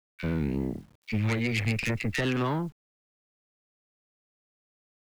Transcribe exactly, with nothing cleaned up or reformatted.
Euh, vous voyez que je m'éclatais tellement